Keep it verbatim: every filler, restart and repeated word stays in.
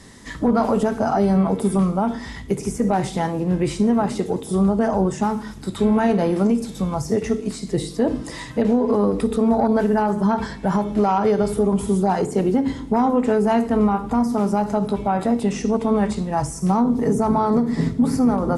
Buradan Ocak ayının otuzunda etkisi başlayan, yirmi beşinde başlayıp otuzunda da oluşan tutulmayla, yılın ilk tutulmasıyla çok içi dıştı. Ve bu tutulma onları biraz daha rahatlığa ya da sorumsuzluğa itebilir. Boğa burcu özellikle Mart'tan sonra zaten toparlayacağı için Şubat onlar için biraz sınav zamanı. Bu sınavı da